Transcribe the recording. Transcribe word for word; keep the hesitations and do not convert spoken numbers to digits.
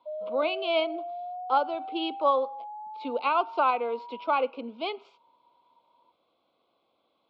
bring in other people, to outsiders, to try to convince